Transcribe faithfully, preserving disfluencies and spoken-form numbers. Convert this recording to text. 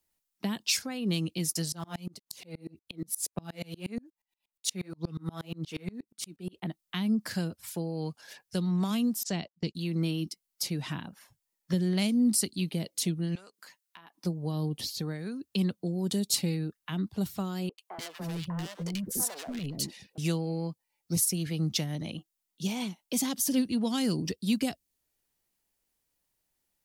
that training is designed to inspire you, to remind you, to be an anchor for the mindset that you need to have, the lens that you get to look at the world through in order to amplify, elevate, and accelerate your receiving journey. Yeah, it's absolutely wild. You get